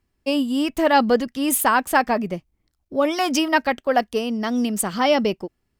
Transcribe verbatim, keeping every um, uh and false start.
ಈ ಥರ ಬದುಕಿ ಸಾಕ್ಸಾಕಾಗಿದೆ! ಒಳ್ಳೆ ಜೀವ್ನ ಕಟ್ಕೊಳಕ್ಕೆ ನಂಗ್ ನಿಮ್ ಸಹಾಯ ಬೇಕು!